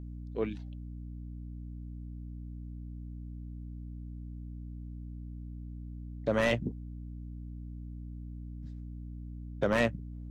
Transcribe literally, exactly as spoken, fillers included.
قول لي. تمام. تمام.